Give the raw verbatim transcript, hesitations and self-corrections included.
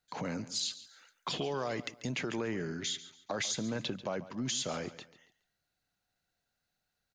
chlorite interlayers are cemented by brucite